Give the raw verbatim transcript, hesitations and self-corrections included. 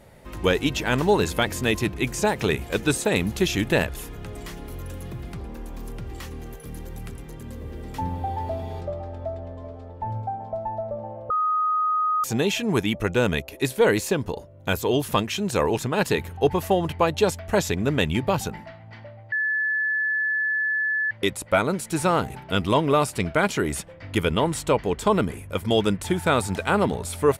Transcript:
where each animal is vaccinated exactly at the same tissue depth. Vaccination with eProdermic is very simple, as all functions are automatic or performed by just pressing the menu button. Its balanced design and long-lasting batteries give a non-stop autonomy of more than two thousand animals for a